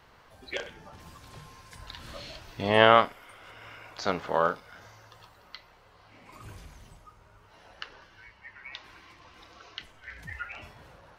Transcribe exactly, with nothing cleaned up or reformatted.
Yeah, it's unfortunate.